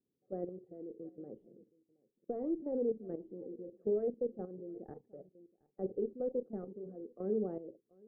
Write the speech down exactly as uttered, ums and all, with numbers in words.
planning permit information. Planning permit information is notoriously challenging to access, as each local council has its own way